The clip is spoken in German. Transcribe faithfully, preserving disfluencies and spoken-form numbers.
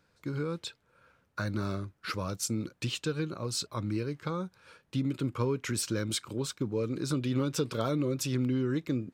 gehört, einer schwarzen Dichterin aus Amerika, die mit den Poetry Slams groß geworden ist und die neunzehnhundertdreiundneunzig im Nuyorican